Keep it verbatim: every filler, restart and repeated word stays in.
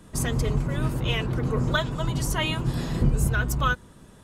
Sent in proof and let, let me just tell you, this is not sponsored.